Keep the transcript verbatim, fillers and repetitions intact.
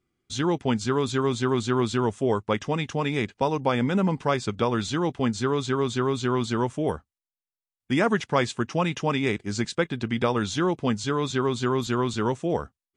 zero point zero zero zero zero zero four by twenty twenty-eight, followed by a minimum price of zero point zero zero zero zero zero four. The average price for twenty twenty-eight is expected to be zero point zero zero zero zero zero four.